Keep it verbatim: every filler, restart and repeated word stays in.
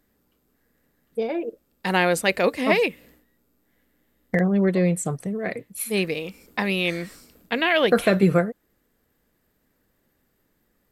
Yay. And I was like, okay. Oh. Apparently we're doing something right. Maybe. I mean, I'm not really... For February.